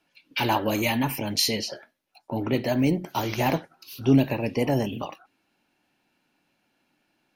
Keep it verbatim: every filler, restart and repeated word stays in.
a la Guaiana Francesa, concretament al llarg d'una carretera del nord.